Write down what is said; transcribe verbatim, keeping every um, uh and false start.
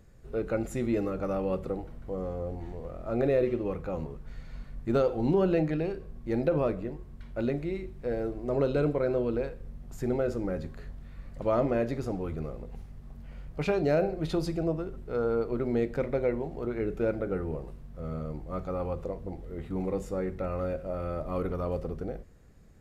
Conceive ചെയ്യുന്ന കഥാപാത്രം അങ്ങനെയായിരിക്കും ഇത് വർക്കാവുന്നത്. ഇത് ഒന്നുമല്ലെങ്കിൽ എൻ്റെ ഭാഗ്യം, അല്ലെങ്കിൽ നമ്മളെല്ലാവരും പറയുന്ന പോലെ സിനിമ ഈസ് എ മാജിക്. അപ്പോൾ ആ മാജിക് സംഭവിക്കുന്നതാണ്. പക്ഷേ ഞാൻ വിശ്വസിക്കുന്നത് ഒരു മേക്കറുടെ കഴിവും ഒരു എഴുത്തുകാരൻ്റെ കഴിവുമാണ്. ആ കഥാപാത്രം ഇപ്പം ഹ്യൂമറസ് ആയിട്ടാണ് ആ ഒരു കഥാപാത്രത്തിന്